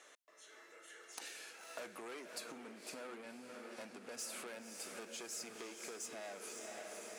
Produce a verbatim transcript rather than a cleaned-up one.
A great humanitarian and the best friend that Jesse Bakers have.